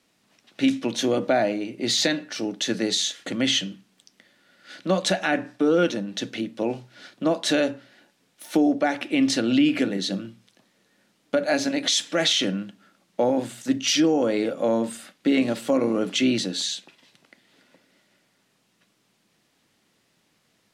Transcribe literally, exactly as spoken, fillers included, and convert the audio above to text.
people to obey is central to this commission. Not to add burden to people, not to fall back into legalism, but as an expression of the joy of being a follower of Jesus.